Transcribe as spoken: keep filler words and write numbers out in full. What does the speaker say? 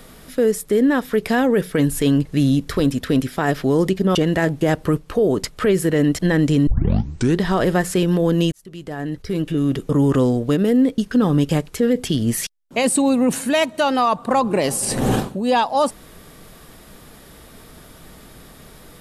First in Africa, referencing the twenty twenty-five World Economic Gender Gap Report, President Nandine did, however, say more needs to be done to include rural women economic activities. As we reflect on our progress, we are also